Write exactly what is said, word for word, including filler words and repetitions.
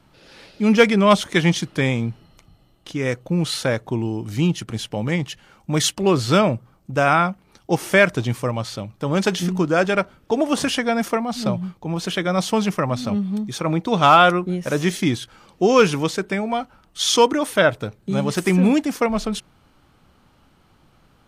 E um diagnóstico que a gente tem, que é com o século vinte principalmente, uma explosão da oferta de informação. Então, antes a dificuldade uhum. era como você chegar na informação, uhum. como você chegar nas fontes de informação. Uhum. Isso era muito raro, Isso. era difícil. Hoje, você tem uma sobre-oferta. Né? Você tem muita informação disponível.